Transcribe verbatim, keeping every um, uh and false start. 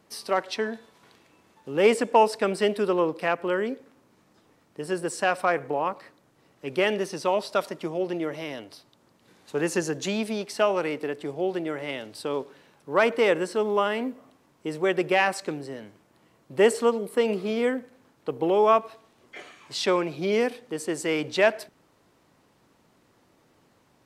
structure. The laser pulse comes into the little capillary. This is the sapphire block. Again, this is all stuff that you hold in your hand. So this is a G V accelerator that you hold in your hand. So right there, this little line is where the gas comes in. This little thing here, the blow up, is shown here. This is a jet.